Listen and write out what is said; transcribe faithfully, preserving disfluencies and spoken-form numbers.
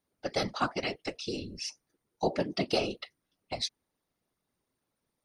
but then pocketed the keys, opened the gate, and